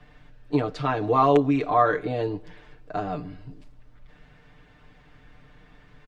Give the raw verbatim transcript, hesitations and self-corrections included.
you know, time while we are in um,